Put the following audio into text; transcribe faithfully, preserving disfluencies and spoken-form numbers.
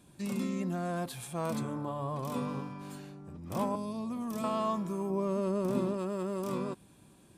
Seen at Fatima and all around the world.